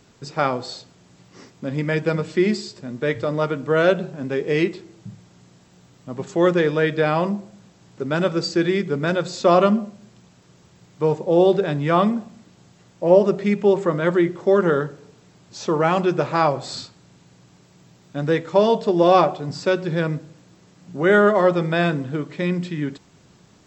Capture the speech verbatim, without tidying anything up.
his house. Then he made them a feast and baked unleavened bread, and they ate. Now before they lay down, the men of the city, the men of Sodom, both old and young, all the people from every quarter surrounded the house. And they called to Lot and said to him, "Where are the men who came to you